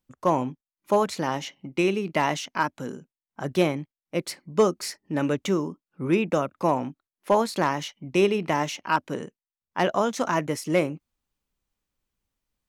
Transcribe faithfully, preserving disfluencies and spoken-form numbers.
com forward slash daily dash apple. Again, it's books number two read.com forward slash daily dash apple. I'll also add this link